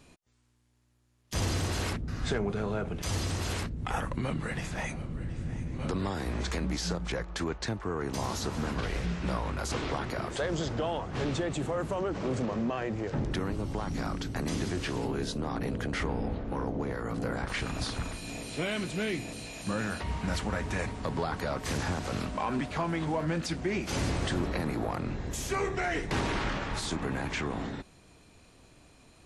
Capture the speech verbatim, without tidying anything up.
Sam, what the hell happened? I don't remember anything. The mind can be subject to a temporary loss of memory known as a blackout. Sam's just gone. Any chance you've heard from him? I'm losing my mind here. During a blackout, an individual is not in control or aware of their actions. Sam, it's me. Murder, and that's what I did. A blackout can happen. I'm becoming who I'm meant to be. To anyone. Shoot me! Supernatural.